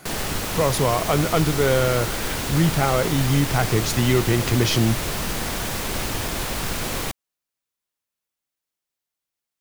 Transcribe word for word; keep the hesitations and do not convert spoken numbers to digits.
Francois, un- under the Repower E U package, the European Commission